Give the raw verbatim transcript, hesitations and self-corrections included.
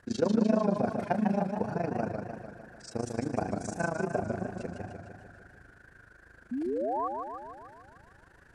giống nhau và khác nhau của hai vật, so sánh bản sao với tầm